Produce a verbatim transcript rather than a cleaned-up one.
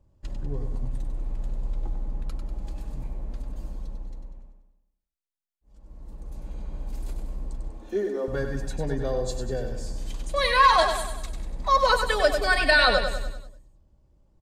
Whoa. Here you go, baby. twenty dollars for gas. twenty dollars? I'm supposed to do with twenty dollars?